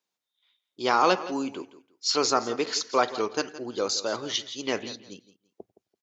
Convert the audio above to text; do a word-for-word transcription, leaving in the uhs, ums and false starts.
Já ale půjdu, slzami bych splatil ten úděl svého žití nevlídný.